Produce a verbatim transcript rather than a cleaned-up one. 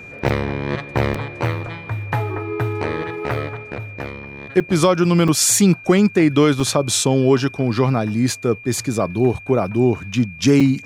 Episódio número cinquenta e dois do Sabe Som, hoje com o jornalista, pesquisador, curador, D J